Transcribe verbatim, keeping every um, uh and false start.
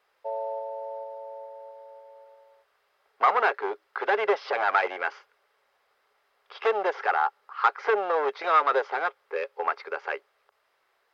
まもなく下り列車が参ります。危険ですから白線の内側まで下がってお待ちください。